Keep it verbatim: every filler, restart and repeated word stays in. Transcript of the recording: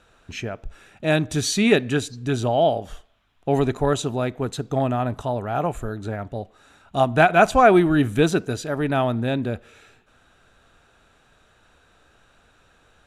And to see it just dissolve over the course of like what's going on in Colorado, for example, um, that that's why we revisit this every now and then to